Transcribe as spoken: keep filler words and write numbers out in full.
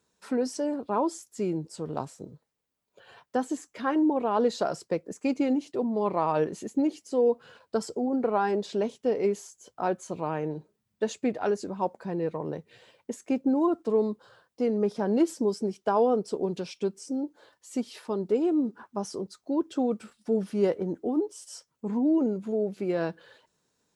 Flüsse rausziehen zu lassen. Das ist kein moralischer Aspekt. Es geht hier nicht um Moral. Es ist nicht so, dass unrein schlechter ist als rein. Das spielt alles überhaupt keine Rolle. Es geht nur darum, den Mechanismus nicht dauernd zu unterstützen, sich von dem, was uns gut tut, wo wir in uns ruhen, wo wir